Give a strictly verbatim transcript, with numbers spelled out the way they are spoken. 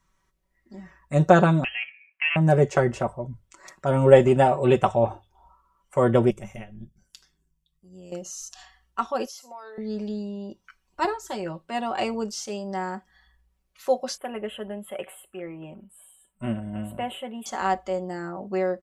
Yeah. And parang, parang na-recharge ako. Parang ready na ulit ako for the week ahead. Yes. Ako, it's more really, parang sa'yo, pero I would say na focus talaga siya dun sa experience. Mm-hmm. Especially sa atin na we're